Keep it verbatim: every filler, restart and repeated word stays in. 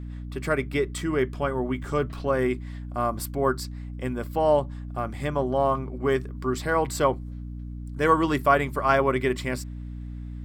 to try to get to a point where we could play um, sports in the fall, um, him along with Bruce Harreld. So they were really fighting for Iowa to get a chance